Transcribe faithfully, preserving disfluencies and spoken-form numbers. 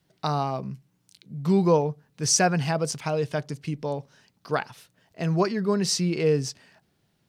um, Google the Seven Habits of Highly Effective People graph. And what you're going to see is